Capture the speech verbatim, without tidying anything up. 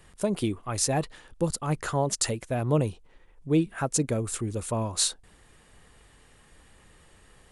"Thank you," I said, "but I can't take their money." We had to go through the farce.